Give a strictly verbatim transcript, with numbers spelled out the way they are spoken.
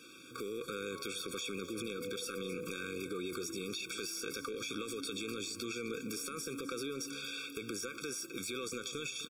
którzy są właściwie najgłówniej odbiorcami jego, jego zdjęć, przez taką osiedlową codzienność z dużym dystansem, pokazując jakby zakres wieloznaczności